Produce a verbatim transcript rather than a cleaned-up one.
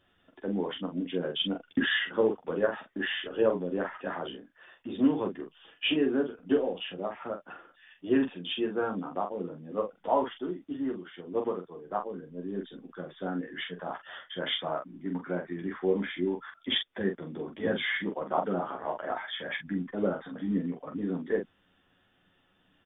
تموشنا مجاجنا إيش غلق بريح إيش غير بريح كحاجة إذنو غدو شيزر دو أشراح يلسن شيزر مع بعولن يلا تعوشتوي إليلوشيو لابوراتوري بعولن يلسن وكاسان إيشتا شاشتا ديمقراطي ريفورم شيو إيش تايتن دو جير شيو قد عبلا غراقع شاش بين تلا سمرين يقر نظام تايت